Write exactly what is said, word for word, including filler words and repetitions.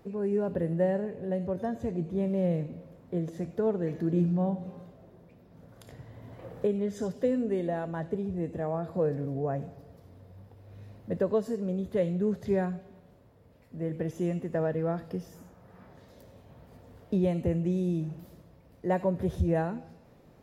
He podido aprender la importancia que tiene el sector del turismo en el sostén de la matriz de trabajo del Uruguay. Me tocó ser ministra de Industria del presidente Tabaré Vázquez y entendí la complejidad